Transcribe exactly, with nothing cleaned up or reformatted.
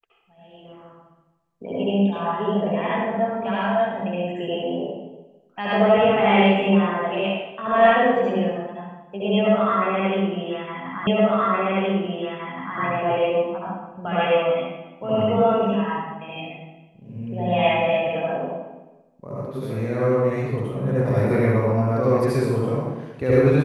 लेकिन क्या ही करें यार, मतलब क्या कर सकते हैं इसके लिए। या तो बढ़िया पढ़ाई से ध्यान रखे, हमारा तो कुछ नहीं हो सकता, लेकिन जो आने वाली पीढ़ियां हैं, जो आने वाली पीढ़ियां हैं, आने वाले जो अब बड़े होते हैं, उनको हम सिखा सकते हैं कि भाई हम्म, ऐसे ऐसे करो। बात तो सही है, और मैं ही सोच रहा हूँ मेरे भाई का क्या करूँगा। मैं तो अभी से सोच रहा हूँ कि अभी मुझे